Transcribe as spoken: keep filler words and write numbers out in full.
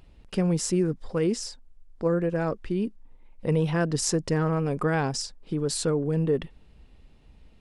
"Can we see the place?" blurted out Pete, and he had to sit down on the grass. He was so winded.